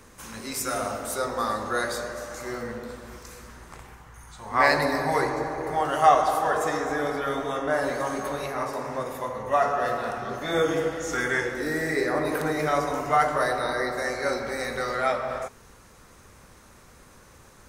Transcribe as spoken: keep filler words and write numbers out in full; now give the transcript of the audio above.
On the east side, seven mile Gratiot, feel me? So Manning and Hoyt, corner house, fourteen zero zero one Manning, only clean house on the motherfucking block right now. You feel me? Say that? Yeah, only clean house on the block right now. Everything else being done out.